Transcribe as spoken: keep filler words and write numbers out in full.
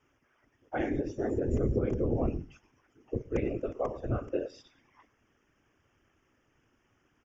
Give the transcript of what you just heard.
I understand that you're going to want to bring in the proxy on this.